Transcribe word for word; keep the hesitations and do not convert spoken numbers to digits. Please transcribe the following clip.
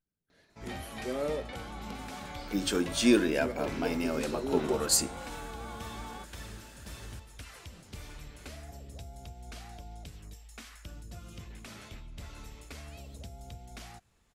kilichojiri hapa maeneo ya Makongorosi.